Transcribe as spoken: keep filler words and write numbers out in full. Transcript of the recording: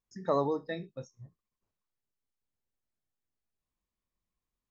Kalabalıkken gitmesin.